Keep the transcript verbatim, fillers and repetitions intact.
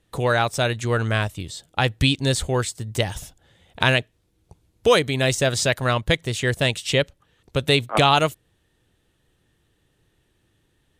Core outside of Jordan Matthews. I've beaten this horse to death. And I, boy, it'd be nice to have a second round pick this year. Thanks, Chip. But they've got to